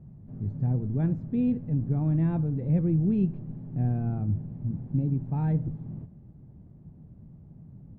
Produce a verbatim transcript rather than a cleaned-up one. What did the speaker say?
You start with one speed and growing up every week, um, maybe five